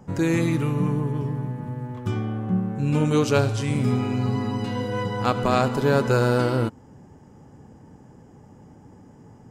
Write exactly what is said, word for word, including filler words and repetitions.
No meu jardim, a pátria da